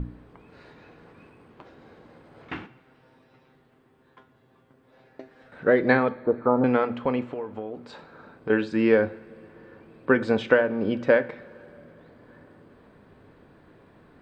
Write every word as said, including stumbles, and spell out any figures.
Right now it's running on twenty-four volts. There's the uh, Briggs and Stratton E-Tech.